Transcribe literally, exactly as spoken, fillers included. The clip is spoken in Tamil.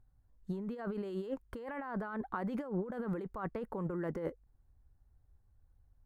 இந்தியாவிலேயே கேரளாதான் அதிக ஊடக வெளிப்பாட்டை கொண்டுள்ளது.